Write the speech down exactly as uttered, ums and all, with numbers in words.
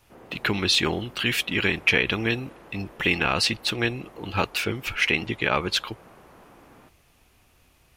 Die Kommission trifft ihre Entscheidungen in Plenarsitzungen und hat fünf ständige Arbeitsgruppen.